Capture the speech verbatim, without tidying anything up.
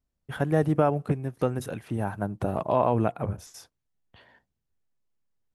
يخليها دي بقى ممكن نفضل نسأل فيها احنا انت اه او لا بس.